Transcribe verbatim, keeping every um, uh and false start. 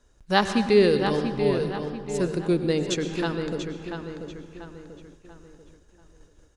That he did, old boy, said the good-natured captain.